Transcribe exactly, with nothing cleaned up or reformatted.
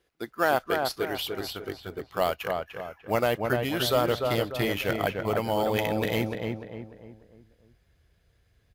the graphics that are specific to the project. When I produce out of Camtasia, I put them all in a